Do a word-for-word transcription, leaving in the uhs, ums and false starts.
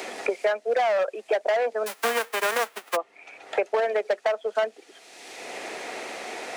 que se han curado y que a través de un estudio serológico se pueden detectar sus anti